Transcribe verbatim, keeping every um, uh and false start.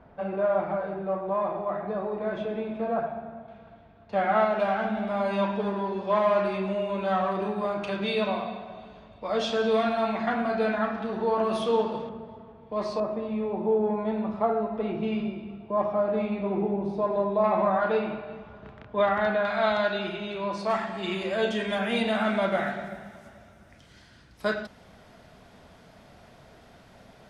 لا إله إلا الله وحده لا شريك له تعالى عما يقول الظالمون علوا كبيرا، وأشهد أن محمدًا عبده ورسوله وصفيه من خلقه وخليله صلى الله عليه وعلى آله وصحبه أجمعين، أما بعد.